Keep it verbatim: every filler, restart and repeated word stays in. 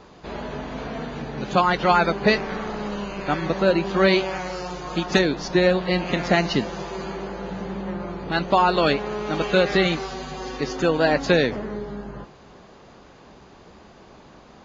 The Thai driver Pit, number thirty-three, he too still in contention. Man Phai Loi, number thirteen, is still there too.